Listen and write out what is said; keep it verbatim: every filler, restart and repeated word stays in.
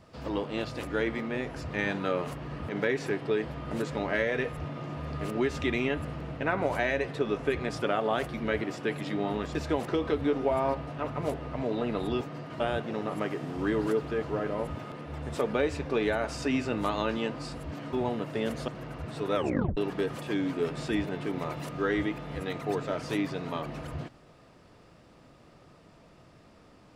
a little instant gravy mix, and uh, and basically I'm just gonna add it and whisk it in. And I'm gonna add it to the thickness that I like. You can make it as thick as you want. It's gonna cook a good while. I'm, I'm, gonna, I'm gonna lean a little side, you know, not make it real, real thick right off. And so basically I season my onions, pull on the thin side, so that was a little bit to the seasoning to my gravy. And then of course I season my